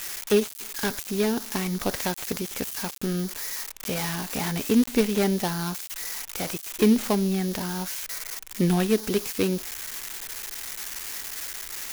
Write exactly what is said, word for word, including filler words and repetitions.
Ich habe hier einen Podcast für dich geschaffen, der gerne inspirieren darf, der dich informieren darf, neue Blickwinkel